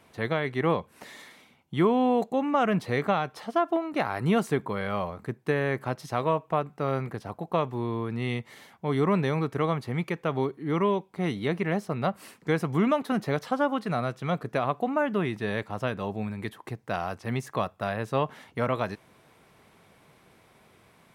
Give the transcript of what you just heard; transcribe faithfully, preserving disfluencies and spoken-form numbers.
제가 알기로 요 꽃말은 제가 찾아본 게 아니었을 거예요. 그때 같이 작업했던 그 작곡가분이 어, 요런 내용도 들어가면 재밌겠다 뭐 요렇게 이야기를 했었나? 그래서 물망초는 제가 찾아보진 않았지만 그때 아 꽃말도 이제 가사에 넣어보는 게 좋겠다 재밌을 것 같다 해서 여러 가지